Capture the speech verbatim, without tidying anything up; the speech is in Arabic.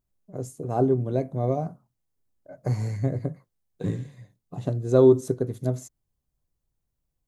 بس اتعلم ملاكمة بقى. عشان تزود ثقتي في نفسي.